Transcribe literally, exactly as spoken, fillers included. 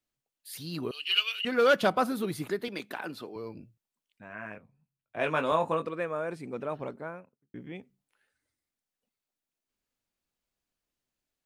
Sí, weón. Yo lo, yo lo veo a Chapaz en su bicicleta y me canso, weón. Claro. A ver, hermano, vamos con otro tema, a ver si encontramos por acá. Pipi.